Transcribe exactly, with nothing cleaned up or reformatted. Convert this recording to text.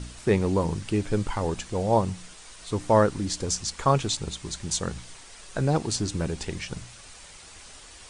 thing alone gave him power to go on, so far at least as his consciousness was concerned, and that was his meditation.